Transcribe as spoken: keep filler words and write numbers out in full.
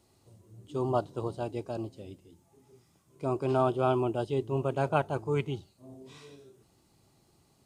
ਜੋ ਮਦਦ ਹੋ ਸਕਦੀ ਹੈ ਕਰਨੀ ਚਾਹੀਦੀ ਹੈ, ਕਿਉਂਕਿ ਨੌਜਵਾਨ ਮੁੰਡਾ ਸੀ, ਇਦੋਂ ਵੱਡਾ ਘਾਟਾ ਕੋਈ ਨਹੀਂ।